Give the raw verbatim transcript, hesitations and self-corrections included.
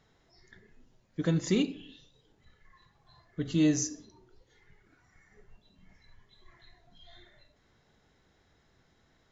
you can see, which is